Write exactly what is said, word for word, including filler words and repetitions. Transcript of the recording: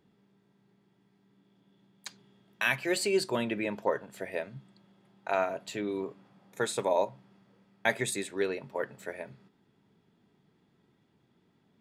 Accuracy is going to be important for him. Uh, to, first of all, accuracy is really important for him.